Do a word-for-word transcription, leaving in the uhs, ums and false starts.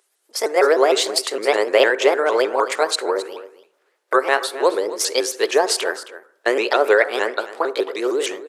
In their relations to men, they are generally more trustworthy. Perhaps woman's is the juster, and the other an appointed illusion.